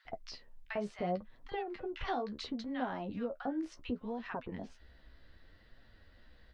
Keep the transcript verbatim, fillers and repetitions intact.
I said that I am compelled to deny your unspeakable happiness.